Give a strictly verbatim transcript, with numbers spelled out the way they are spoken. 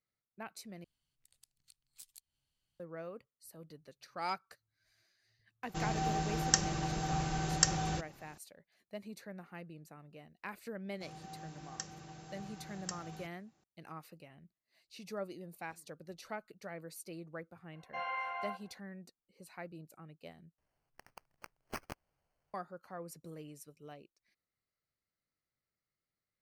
not too many. The road, so did the truck. I've got to get away from him, she thought, to drive faster. Then he turned the high beams on again. After a minute, he turned them off. Then he turned them on again and off again. She drove even faster, but the truck driver stayed right behind her. Then he turned his high beams on again. Or her car was ablaze with light.